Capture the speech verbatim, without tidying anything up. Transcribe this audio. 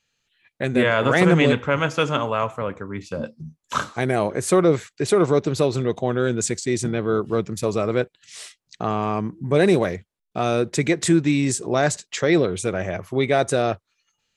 And then yeah, that's randomly, what I mean. The premise doesn't allow for like a reset. I know. It's sort of, they sort of wrote themselves into a corner in the sixties and never wrote themselves out of it. Um, but anyway, uh, to get to these last trailers that I have, we got uh,